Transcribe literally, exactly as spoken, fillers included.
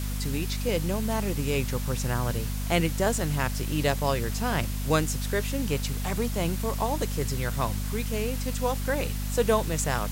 to each kid, no matter the age or personality. And it doesn't have to eat up all your time. One subscription gets you everything for all the kids in your home, pre-K to twelfth grade. So don't miss out